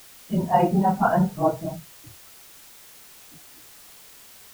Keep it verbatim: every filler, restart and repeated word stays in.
in eigener Verantwortung.